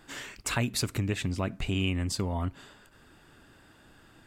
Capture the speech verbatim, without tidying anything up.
types of conditions like pain and so on,